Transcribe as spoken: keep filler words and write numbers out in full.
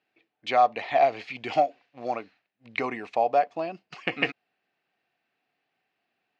job to have if you don't want to go to your fallback plan.